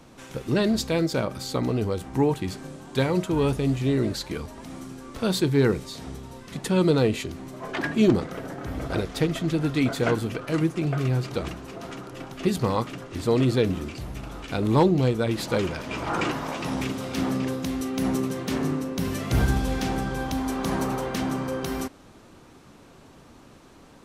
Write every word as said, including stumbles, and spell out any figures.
But Len stands out as someone who has brought his down-to-earth engineering skill, perseverance, determination, humour, and attention to the details of everything he has done. His mark is on his engines, and long may they stay that way.